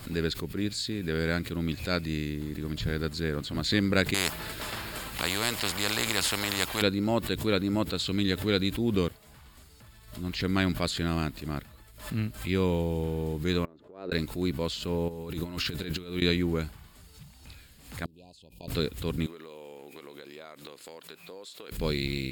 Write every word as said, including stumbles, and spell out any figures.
deve scoprirsi, deve avere anche l'umiltà di ricominciare da zero. Insomma, sembra che la Juventus di Allegri assomiglia a quella di Motta e quella di Motta assomiglia a quella di Tudor. Non c'è mai un passo in avanti, Marco. Mm. Io vedo una squadra in cui posso riconoscere tre giocatori da Juve. Cambiasso ha fatto che torni quello, quello gagliardo, forte e tosto, e poi